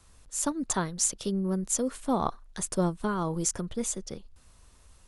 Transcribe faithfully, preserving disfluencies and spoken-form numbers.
Sometimes the king went so far as to avow his complicity.